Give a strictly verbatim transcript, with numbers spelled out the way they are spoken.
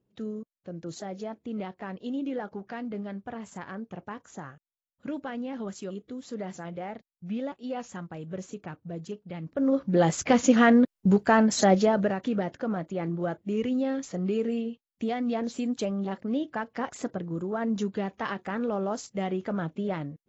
itu, tentu saja tindakan ini dilakukan dengan perasaan terpaksa. Rupanya Hwasyo itu sudah sadar, bila ia sampai bersikap bajik dan penuh belas kasihan, bukan saja berakibat kematian buat dirinya sendiri, Tian Yan Sin Cheng yakni kakak seperguruan juga tak akan lolos dari kematian.